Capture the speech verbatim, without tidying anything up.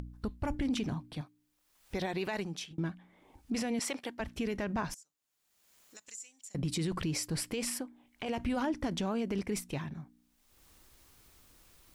proprio in ginocchio. Per arrivare in cima bisogna sempre partire dal basso. La presenza di Gesù Cristo stesso è la più alta gioia del cristiano.